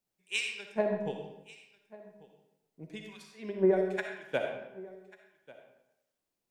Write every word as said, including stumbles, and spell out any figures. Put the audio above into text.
in the temple. And people are seemingly okay with that.